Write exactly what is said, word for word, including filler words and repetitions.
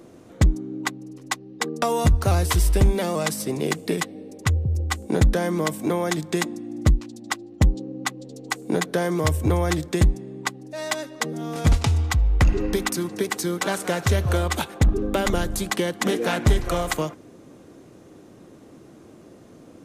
Our car system now has in a day. No time off, no holiday. No time off, no holiday. Pick two, pick two, last guy check up. Buy my ticket, make I take off.